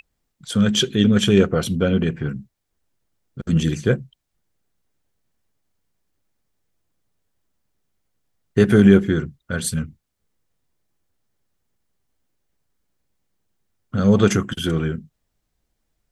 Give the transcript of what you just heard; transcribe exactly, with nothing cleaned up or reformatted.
Sonra ç- elma çayı yaparsın. Ben öyle yapıyorum öncelikle. Hep öyle yapıyorum her sene. Ha, o da çok güzel oluyor.